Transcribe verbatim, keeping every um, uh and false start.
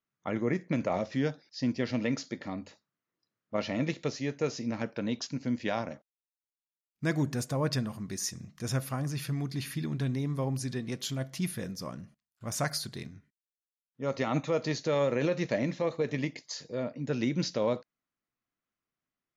Algorithmen dafür sind ja schon längst bekannt. Wahrscheinlich passiert das innerhalb der nächsten fünf Jahre. Na gut, das dauert ja noch ein bisschen. Deshalb fragen sich vermutlich viele Unternehmen, warum sie denn jetzt schon aktiv werden sollen. Was sagst du denen? Ja, die Antwort ist da relativ einfach, weil die liegt äh, in der Lebensdauer.